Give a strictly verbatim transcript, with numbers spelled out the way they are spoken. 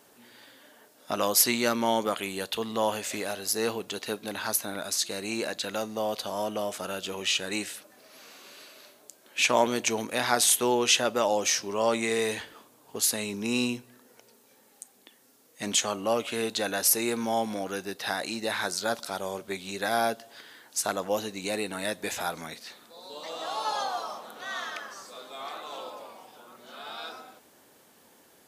الا سیما بقیت الله فی ارضه حجت ابن الحسن العسکری عجل الله تعالی فرجه الشریف. شام جمعه هست و شب عاشورای حسینی. انشالله که جلسه ما مورد تایید حضرت قرار بگیرد. صلوات دیگر عنایت بفرمایید.